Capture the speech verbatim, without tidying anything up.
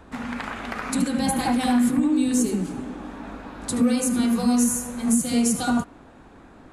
do the best I can through music to raise my voice and say stop.